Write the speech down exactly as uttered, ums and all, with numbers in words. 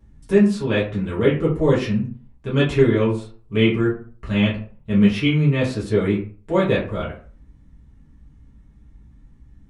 Then select in the right proportion the materials, labor, plant, and machinery necessary for that product.